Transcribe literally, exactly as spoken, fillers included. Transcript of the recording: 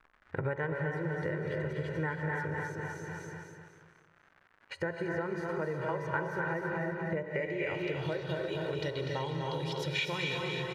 Aber dann versuchte er mich, das nicht merken zu lassen. Statt wie sonst vor dem Haus anzuhalten, fährt Daddy auf dem Holperweg unter dem Baum durch zur Scheune.